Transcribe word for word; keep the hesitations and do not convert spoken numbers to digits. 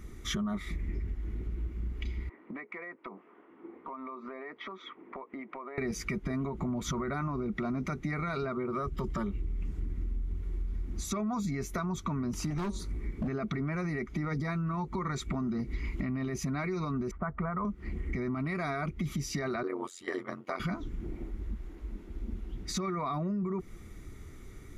Decreto, con los derechos y poderes que tengo como soberano del planeta Tierra, la verdad total. Somos y estamos convencidos de la primera directiva ya no corresponde en el escenario donde está claro que de manera artificial, alevosía y ventaja, solo a un grupo